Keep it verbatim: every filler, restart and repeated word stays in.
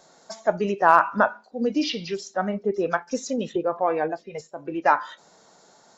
stabilità, ma come dici giustamente te, ma che significa poi alla fine stabilità?